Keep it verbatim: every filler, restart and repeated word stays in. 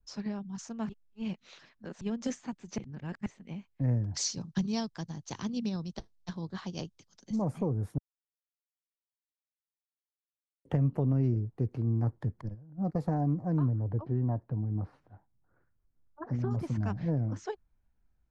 それはますます、えよんじゅっさつじゃの楽ですね。ええ。しよう。間に合うかな。じゃあ、アニメを見た方が早いってことですまあね。そうですね。テンポのいい出来になってて、私はアニあ、メの出お来いいなって思います。あ、思いますね。そうですか。ええ。そう